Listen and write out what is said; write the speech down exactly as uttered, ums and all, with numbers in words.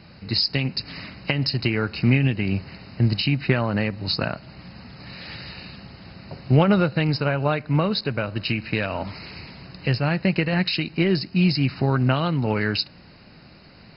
distinct entity or community, and the G P L enables that. One of the things that I like most about the G P L is I think it actually is easy for non-lawyers